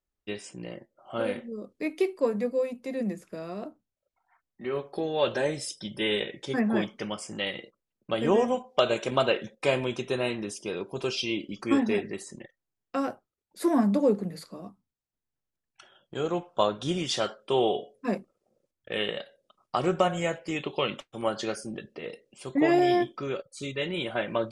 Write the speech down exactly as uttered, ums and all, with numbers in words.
ですね。はい。うん、え、結構旅行行ってるんですか？旅行は大好きで結はいはい。構行ってますね。まあヨーロッえーパだけまだ一回も行けてないんですけど、今年行く予はいはい。定ですね。あ、そうなん、どこ行くんですか？ヨーロッパはギリシャと、はい。えーアルバニアっていうところに友達が住んでて、そこにえー行くついでに、はい、まあ